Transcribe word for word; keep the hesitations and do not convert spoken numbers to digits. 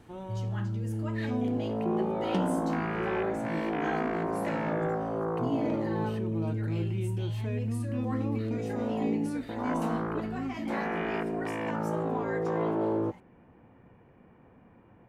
What you want to do is go ahead and make the bass two bars. Um, so in um, your A stand mixer, or you can use your hand mixer for this. I'm going to go ahead and add three fourths cups of margarine.